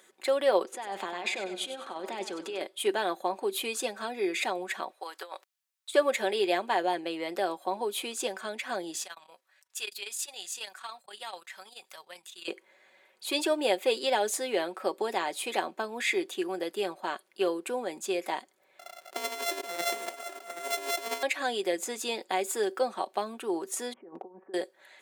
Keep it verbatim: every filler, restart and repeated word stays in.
周六，在法拉盛君豪大酒店举办了皇后区健康日上午场活动，宣布成立两百万美元的皇后区健康倡议项目，解决心理健康或药物成瘾的问题。寻求免费医疗资源可拨打区长办公室提供的电话，有中文接待。倡议的资金来自更好帮助咨询公司，